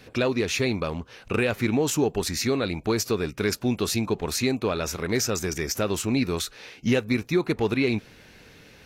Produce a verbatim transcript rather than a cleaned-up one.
Claudia Sheinbaum reafirmó su oposición al impuesto del tres punto cinco por ciento a las remesas desde Estados Unidos y advirtió que podría